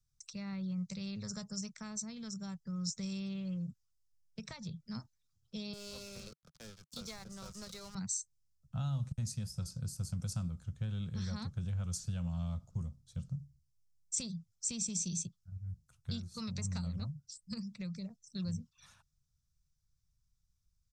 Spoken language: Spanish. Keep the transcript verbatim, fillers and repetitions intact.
que hay entre los gatos de casa y los gatos de, de calle, ¿no? Eh, y ya no, no llevo más. Ah, ok, sí, estás, estás empezando. Creo que el, el gato Ajá. callejero se llama Kuro, ¿cierto? Sí, sí, sí, sí, sí. Eh, Creo que Y es come como un pescado, ¿no? largo. Creo que era algo así.